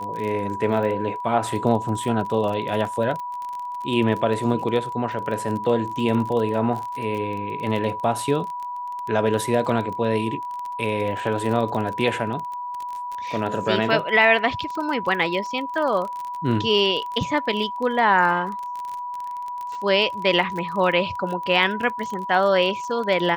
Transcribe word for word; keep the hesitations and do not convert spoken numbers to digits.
eh, el tema del espacio y cómo funciona todo ahí, allá afuera. Y me pareció muy curioso cómo representó el tiempo, digamos, eh, en el espacio, la velocidad con la que puede ir eh, relacionado con la Tierra, ¿no? Con nuestro Sí, fue, planeta. la verdad es que fue muy buena. Yo siento Mm, que esa película fue de las mejores, como que han representado eso de la